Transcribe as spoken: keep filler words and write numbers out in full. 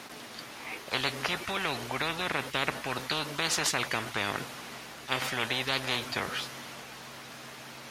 El equipo logró derrotar por dos veces al campeón, a Florida Gators.